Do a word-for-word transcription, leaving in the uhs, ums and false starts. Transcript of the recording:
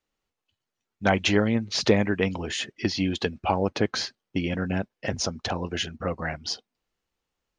Nigerian Standard English is used in politics, the Internet and some television programs.